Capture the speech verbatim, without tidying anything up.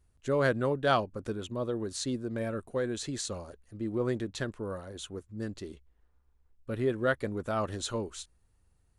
Joe had no doubt but that his mother would see the matter quite as he saw it and be willing to temporize with Minty, but he had reckoned without his host.